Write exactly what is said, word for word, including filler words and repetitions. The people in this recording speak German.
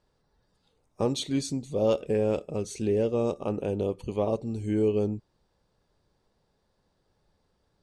Anschließend war er als Lehrer an einer privaten Höheren